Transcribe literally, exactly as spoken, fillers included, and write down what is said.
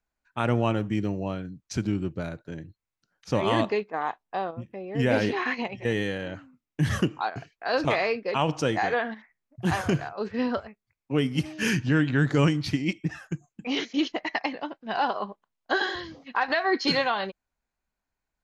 I don't want to be the one to do the bad thing. So oh, you're I'll, a good guy. Oh, okay. You're yeah, a good guy. Yeah, yeah, yeah. Okay, so good. I'll take I it. Don't, I don't know. Like, wait, you're you're going cheat? Yeah, I don't know. I've never cheated on anyone.